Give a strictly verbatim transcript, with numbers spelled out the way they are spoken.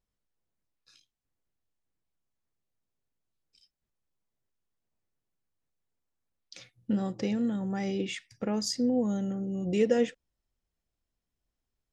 Não tenho não, mas próximo ano, no dia das...